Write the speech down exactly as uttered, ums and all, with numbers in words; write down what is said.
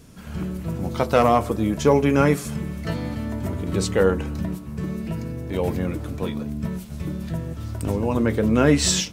We'll cut that off with a utility knife. We can discard the old unit completely. Now we want to make a nice